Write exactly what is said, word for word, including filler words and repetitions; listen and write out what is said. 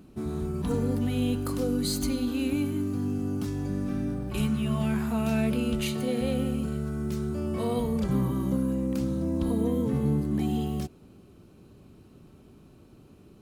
Hold me close to you in your heart each day. Oh Lord, hold me.